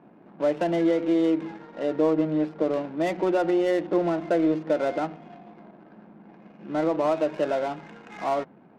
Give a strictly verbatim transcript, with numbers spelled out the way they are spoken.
वैसा नहीं है कि दो दिन यूज़ करो। मैं खुद अभी ये टू मंथ्स तक यूज़ कर रहा था, मेरे को बहुत अच्छा लगा। और